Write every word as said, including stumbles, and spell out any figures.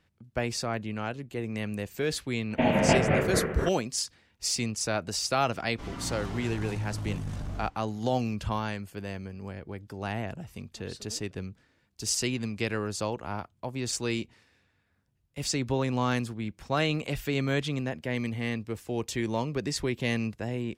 Bayside United, getting them their first win of the season, their first points since uh, the start of April. So it really, really has been uh, a long time for them, and we're we're glad, I think, to, to see them to see them get a result. Uh, obviously, F C Bulleen Lions will be playing F V Emerging in that game in hand before too long, but this weekend they